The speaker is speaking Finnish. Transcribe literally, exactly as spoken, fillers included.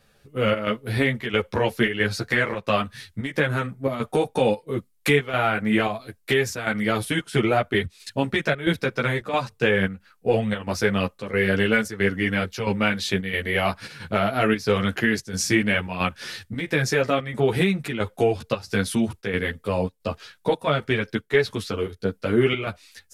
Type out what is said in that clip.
henkilöprofiili, jossa kerrotaan, miten hän koko kevään ja kesän ja syksyn läpi on pitänyt yhteyttä näihin kahteen ongelmasenaattoriin, eli Länsi-Virginia Joe Manchiniin ja Arizona Kirsten Sinemaan. Miten sieltä on niin kuin henkilökohtaisten suhteiden kautta koko ajan pidetty keskusteluyhteyttä yllä.